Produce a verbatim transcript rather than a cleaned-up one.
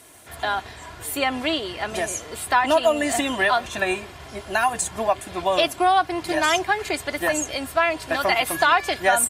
uh, Siem Reap. I mean, yes. starting not only Siem Reap, uh, actually. It, now it's grew up to the world. It's grown up into yes. nine countries, but it's yes. in, inspiring to know that it started yes. from